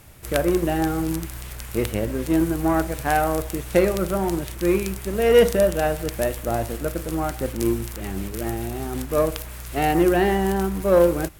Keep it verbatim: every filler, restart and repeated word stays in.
Shut him down. His head was in the market house, his tail was on the street. The lady says as they passed by, says, look at the market meat. Annie Rambo, Annie Rambo went